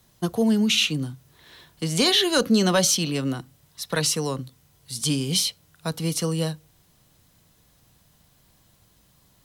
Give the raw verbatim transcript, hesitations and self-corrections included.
Знакомый мужчина. «Здесь живет Нина Васильевна?» – спросил он. «Здесь», – ответил я.